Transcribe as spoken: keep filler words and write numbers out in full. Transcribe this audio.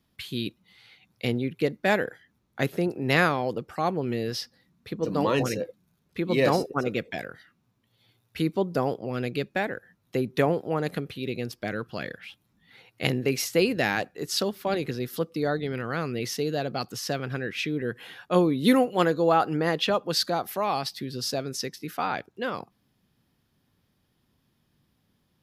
peat, and you'd get better. I think now the problem is people don't want to people yes, don't want to get better. People don't want to get better. They don't want to compete against better players. And they say that. It's so funny because they flip the argument around. They say that about the seven hundred shooter. Oh, you don't want to go out and match up with Scott Frost, who's a seven sixty-five. No.